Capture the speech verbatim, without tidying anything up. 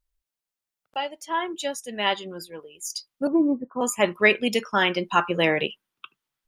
By the time "Just Imagine" was released, movie musicals had greatly declined in popularity.